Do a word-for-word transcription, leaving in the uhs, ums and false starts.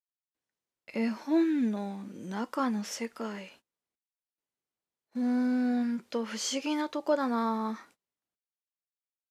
絵本の中の世界。ほーんと不思議なとこだな。